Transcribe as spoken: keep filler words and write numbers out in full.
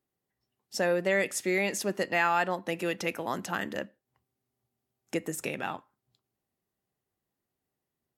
So they're experienced with it now. I don't think it would take a long time to get this game out.